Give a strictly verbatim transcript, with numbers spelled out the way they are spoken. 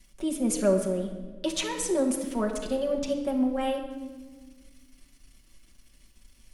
These, Miss Rosalie. If Charleston owns the forts, can anyone take them away?